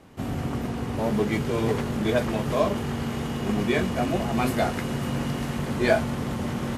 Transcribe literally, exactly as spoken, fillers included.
Oh, begitu lihat motor, kemudian kamu amankan. Ya.